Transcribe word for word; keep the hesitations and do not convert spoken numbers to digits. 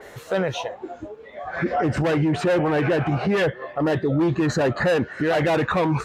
finish it. It's like you said, when I get to here, I'm at the weakest I can. Yeah. I got to come